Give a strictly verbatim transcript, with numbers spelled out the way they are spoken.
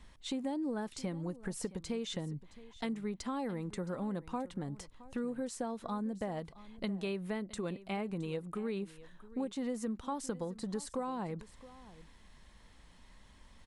She then left him with precipitation, and retiring to her own apartment, threw herself on the bed and gave vent to an agony of grief which it is impossible to describe.